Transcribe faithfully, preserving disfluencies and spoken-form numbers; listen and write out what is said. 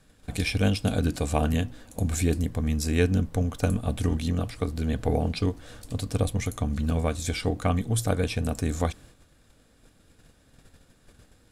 Jakieś ręczne edytowanie obwiednie pomiędzy jednym punktem a drugim, na przykład gdybym je połączył, no to teraz muszę kombinować z wierzchołkami, ustawiać się na tej właśnie